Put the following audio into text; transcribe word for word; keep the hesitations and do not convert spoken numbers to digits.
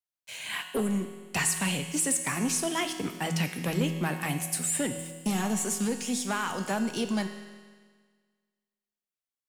Und das Verhältnis ist gar nicht so leicht im Alltag. Überleg mal, eins zu fünf. Ja, das ist wirklich wahr. Und dann eben ein